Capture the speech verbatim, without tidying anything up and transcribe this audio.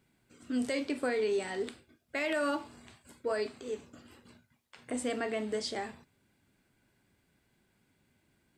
thirty-four real. Pero, worth it. Kasi maganda siya.